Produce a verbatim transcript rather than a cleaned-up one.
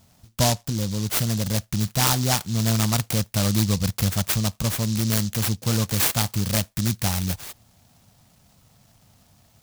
pop, l'evoluzione del rap in Italia. Non è una marchetta, lo dico perché faccio un approfondimento su quello che è stato il rap in Italia